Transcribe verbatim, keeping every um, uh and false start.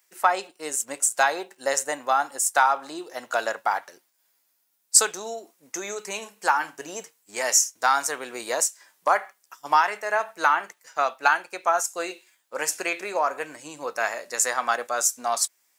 five is mixed diet, less than one is starved leave and color petal. So do, do you think plant breathe? Yes, the answer will be yes. But हमारे तरह plant, plant के पास कोई respiratory organ नहीं होता है, जैसे हमारे पास